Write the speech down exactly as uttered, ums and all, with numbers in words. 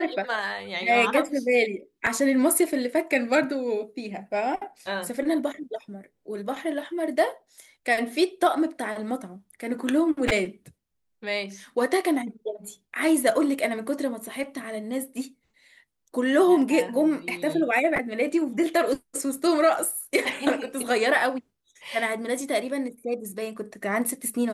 طيب عارفة. ما يعني ما آه، جت في اعرفش. بالي عشان المصيف اللي فات كان برضو فيها، فاهمة. اه. سافرنا البحر الأحمر، والبحر الأحمر ده كان فيه الطقم بتاع المطعم كانوا كلهم ولاد. ماشي. وقتها كان عيد ميلادي، عايزة أقولك أنا من كتر ما اتصاحبت على الناس دي يا كلهم جي- جم احتفلوا لهوي. معايا بعيد ميلادي، وفضلت ارقص وسطهم رقص. يعني انا كنت صغيره قوي، كان عيد ميلادي تقريبا السادس باين، كنت كان عندي ست سنين